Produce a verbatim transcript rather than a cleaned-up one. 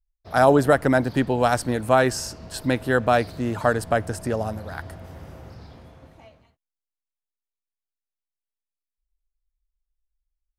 I always recommend to people who ask me advice, just make your bike the hardest bike to steal on the rack.